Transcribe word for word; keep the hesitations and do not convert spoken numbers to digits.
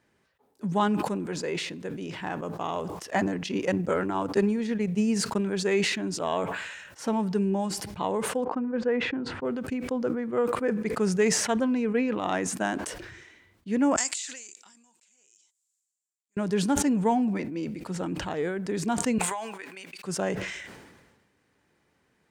one conversation that we have about energy and burnout. And usually these conversations are some of the most powerful conversations for the people that we work with, because they suddenly realize that, you know, actually, I'm okay. You know, there's nothing wrong with me because I'm tired. There's nothing wrong with me because I